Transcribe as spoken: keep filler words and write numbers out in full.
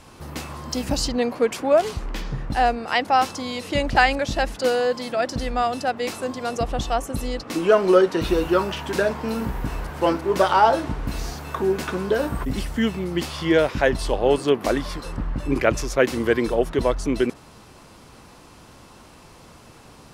Die verschiedenen Kulturen, ähm, einfach die vielen kleinen Geschäfte, die Leute, die immer unterwegs sind, die man so auf der Straße sieht. Die jungen Leute hier, junge Studenten von überall, Schulkunde. Ich fühle mich hier halt zu Hause, weil ich eine ganze Zeit im Wedding aufgewachsen bin.